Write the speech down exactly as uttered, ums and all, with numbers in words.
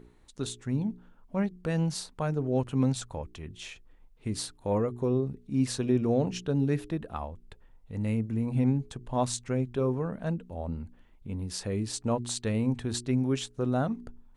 the stream where it bends by the waterman's cottage, his coracle easily launched and lifted out, enabling him to pass straight over and on, in his haste not staying to extinguish the lamp,